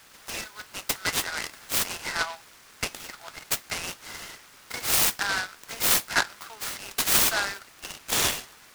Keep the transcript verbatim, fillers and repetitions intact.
you would need to measure it to see how big you want it to be. This, um, this pattern calls for you to sew each